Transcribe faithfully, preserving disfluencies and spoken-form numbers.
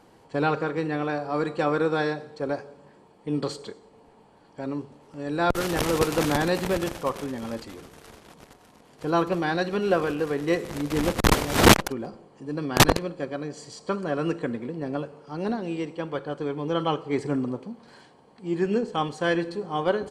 ചില ആൾക്കാർക്ക് ഞങ്ങളെ അവർക്ക് അവരുടേതായ ചില ഇൻട്രസ്റ്റ്. കാരണം എല്ലാവരും ഞങ്ങൾ വെറുതെ മാനേജ്മെൻറ്റ് ടോട്ടൽ ഞങ്ങളെ ചെയ്യും. ചില ആൾക്ക് മാനേജ്മെൻറ്റ് ലെവലിൽ വലിയ രീതിയിൽ പറ്റില്ല. ഇതിൻ്റെ മാനേജ്മെൻറ്റ് കാരണം ഈ സിസ്റ്റം നിലനിൽക്കുന്നുണ്ടെങ്കിലും ഞങ്ങൾ അങ്ങനെ അംഗീകരിക്കാൻ പറ്റാത്ത വരുമ്പോൾ ഒന്ന് രണ്ടാൾക്ക് കേസിലുണ്ടെന്നപ്പം ഇരുന്ന് സംസാരിച്ച് അവരെ